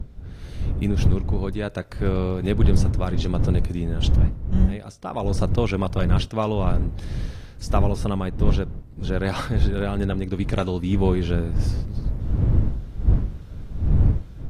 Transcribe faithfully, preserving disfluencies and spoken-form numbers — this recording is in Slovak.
inú šnúrku hodia, tak uh, nebudem sa tváriť, že ma to niekedy nenaštve. Mm. Hej? A stávalo sa to, že ma to aj naštvalo a stávalo sa nám aj to, že, že, reálne, že reálne nám niekto vykradol vývoj, že